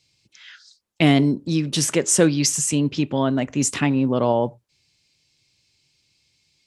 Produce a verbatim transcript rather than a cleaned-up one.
And you just get so used to seeing people in like these tiny little